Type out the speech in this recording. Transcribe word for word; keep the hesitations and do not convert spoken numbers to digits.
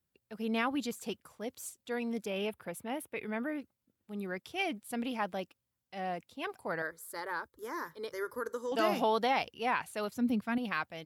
okay, now we just take clips during the day of Christmas. But remember when you were a kid, somebody had like a camcorder set up. Yeah. And it, they recorded the whole the day. The whole day. Yeah. So if something funny happened,